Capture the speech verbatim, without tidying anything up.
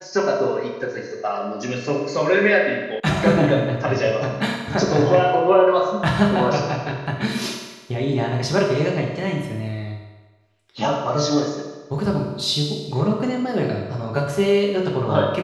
とかと行った時とか、もう自分 そ, それ目当てにこうガンガン食べちゃいます。ちょっと怒ら怒られますね。いやいいな、なんかしばらく映画館行ってないんですよね。いや私もですよ。僕多分ご、ろくねんまえぐらいかな、あの学生だった頃は、はい、結